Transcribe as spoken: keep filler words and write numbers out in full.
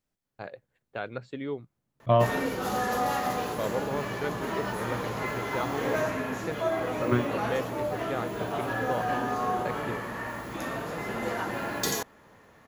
بتاع نفس اليوم. اه فبرضه هو شغال في الاسم، يقول لك الاسم بتاعه هو ماشي الاسم بتاعك تفكير الصداع اكتب